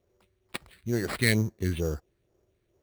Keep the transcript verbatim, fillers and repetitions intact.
You know, your skin is your